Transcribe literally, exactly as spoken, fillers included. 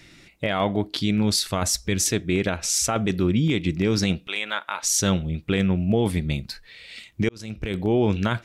É algo que nos faz perceber a sabedoria de Deus em plena ação, em pleno movimento. Deus empregou na